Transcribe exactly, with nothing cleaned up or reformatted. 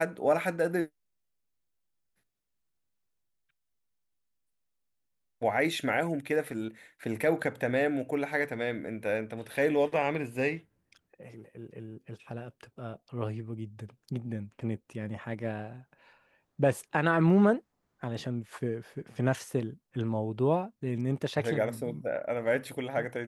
حد ولا حد قادر، وعايش معاهم كده في ال... في الكوكب تمام وكل حاجة تمام. انت انت متخيل الوضع عامل ازاي؟ ال- ال- ال- الحلقة بتبقى رهيبة جدا جدا، كانت يعني حاجة. بس أنا عموما علشان في في, في نفس ال- الموضوع، لأن أنت شكلك. هترجع نفس المبدأ، انا ما بعتش كل حاجة